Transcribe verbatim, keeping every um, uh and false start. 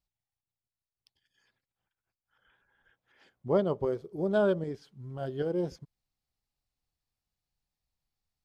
Bueno, pues una de mis mayores,